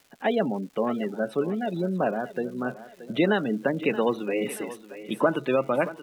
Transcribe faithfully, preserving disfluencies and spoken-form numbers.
Hay a montones, gasolina bien barata, es más, lléname el tanque dos veces. ¿Y cuánto te va a pagar?